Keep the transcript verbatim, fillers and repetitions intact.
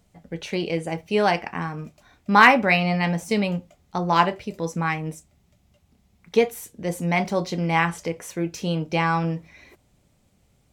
retreat is I feel like um, my brain, and I'm assuming a lot of people's minds, gets this mental gymnastics routine down